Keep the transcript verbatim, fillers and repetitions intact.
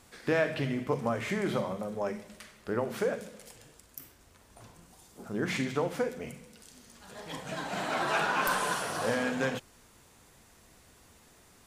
Dad, can you put my shoes on? I'm like, they don't fit. Your shoes don't fit me. And then